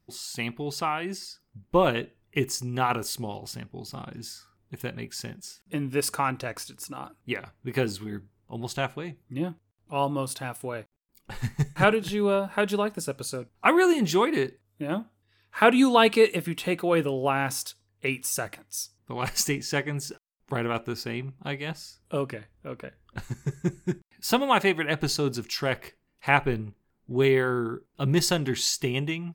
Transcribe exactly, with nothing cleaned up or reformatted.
sample size, but it's not a small sample size, if that makes sense. In this context, it's not. Yeah, because we're almost halfway. Yeah, almost halfway. How did you uh, how did you like this episode? I really enjoyed it. Yeah? How do you like it if you take away the last eight seconds? The last eight seconds, right about the same, I guess. Okay, okay. Some of my favorite episodes of Trek happen where a misunderstanding